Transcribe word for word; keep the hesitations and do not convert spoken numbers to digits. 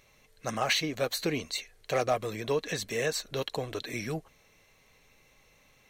на нашій веб-сторінці дабл ю дабл ю дабл ю крапка ес бі ес крапка ком крапка ей ю